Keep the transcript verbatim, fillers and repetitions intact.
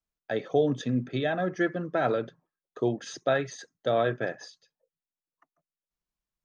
a haunting piano-driven ballad called Space Divest.